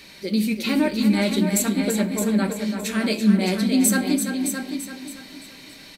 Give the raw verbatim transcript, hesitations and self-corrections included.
If you cannot imagine, some people have problem like trying to imagine something, something, something, something.